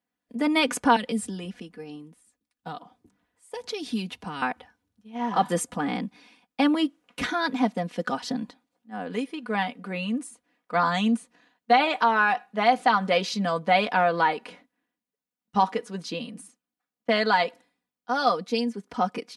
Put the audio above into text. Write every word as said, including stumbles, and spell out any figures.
The next part is leafy greens. Oh. Such a huge part yeah. of this plan. And we can't have them forgotten. No, leafy gra- greens, grinds, they are, they're foundational. They are like pockets with jeans. They're like, oh, jeans with pockets.